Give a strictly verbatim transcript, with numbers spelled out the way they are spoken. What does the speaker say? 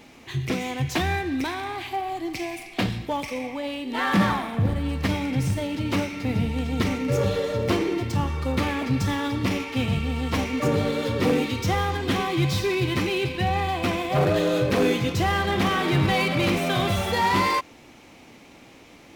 When I turn my head and just walk away now, what are you gonna say to your friends when the talk around town begins? Will you tell them how you treated me bad? Will you tell them how you made me so sad?